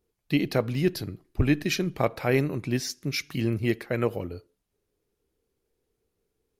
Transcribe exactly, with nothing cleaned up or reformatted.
Die etablierten politischen Parteien und Listen spielen hier keine Rolle.